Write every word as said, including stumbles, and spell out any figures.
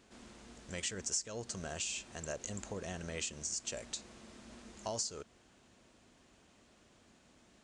Make sure it's a skeletal mesh and that import animations is checked. Also,